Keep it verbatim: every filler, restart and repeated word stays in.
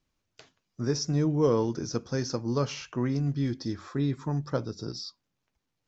This new world is a place of lush green beauty free from predators.